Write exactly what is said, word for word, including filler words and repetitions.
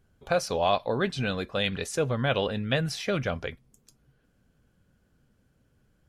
Pessoa originally claimed a silver medal in men's show jumping.